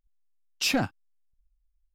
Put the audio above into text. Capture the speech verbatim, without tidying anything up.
Ch.